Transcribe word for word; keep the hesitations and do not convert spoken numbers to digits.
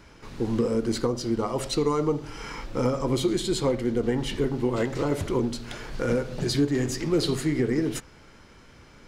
um äh, das Ganze wieder aufzuräumen. Äh, aber so ist es halt, wenn der Mensch irgendwo eingreift und äh, es wird ja jetzt immer so viel geredet.